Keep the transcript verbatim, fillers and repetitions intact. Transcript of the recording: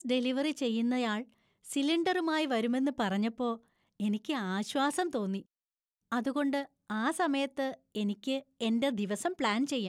Delivery ചെയ്യുന്നയാൾ സിലിണ്ടറുമായി വരുമെന്ന് പറഞ്ഞപ്പോ എനിക്ക് ആശ്വാസം തോന്നി. അതുകൊണ്ട് ആ സമയത്ത് എനിക്ക് എൻറെ ദിവസം പ്ലാൻ ചെയ്യാം.